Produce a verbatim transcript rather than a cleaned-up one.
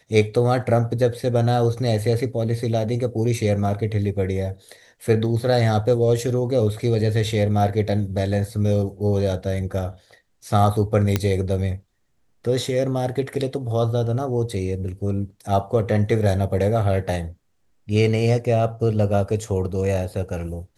एक तो वहाँ ट्रम्प जब से बना है उसने ऐसी ऐसी पॉलिसी ला दी कि पूरी शेयर मार्केट हिली पड़ी है। फिर दूसरा यहाँ पे वॉर शुरू हो गया, उसकी वजह से शेयर मार्केट अनबैलेंस में वो हो जाता है इनका, सांस ऊपर नीचे एकदम ही। तो शेयर मार्केट के लिए तो बहुत ज़्यादा ना वो चाहिए, बिल्कुल आपको अटेंटिव रहना पड़ेगा हर टाइम। ये नहीं है कि आप लगा के छोड़ दो या ऐसा कर लो।